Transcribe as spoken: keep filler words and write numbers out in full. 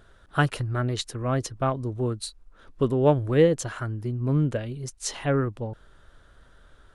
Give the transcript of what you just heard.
I can manage to write about the woods, but the one we're to hand in Monday is terrible.